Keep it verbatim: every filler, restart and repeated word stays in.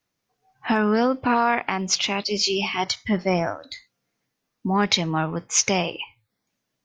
Her willpower and strategy had prevailed; Mortimer would stay.